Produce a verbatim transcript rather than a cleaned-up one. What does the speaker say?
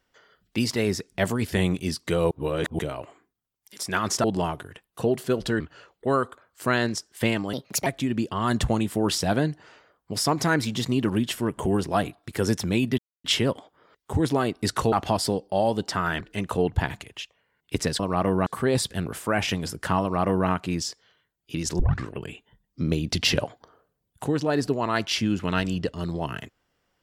These days, everything is go, go, go. It's non-stop lagered, cold filtered, work, friends, family expect you to be on twenty-four seven. Well, sometimes you just need to reach for a Coors Light because it's made to chill. Coors Light is cold hustle all the time and cold packaged. It's as Colorado Rock crisp and refreshing as the Colorado Rockies. It is literally made to chill. Coors Light is the one I choose when I need to unwind.